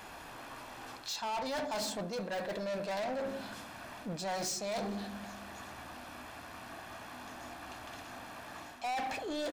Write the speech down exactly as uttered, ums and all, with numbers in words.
क्षारीय अशुद्धि ब्रैकेट में क्या आएंगे, जैसे एफ ई